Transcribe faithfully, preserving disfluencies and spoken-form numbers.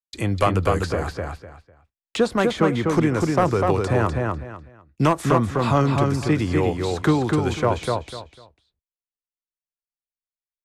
in Bundaberg South. Just make sure you put in a suburb or town, not from home to the city or school to the shops.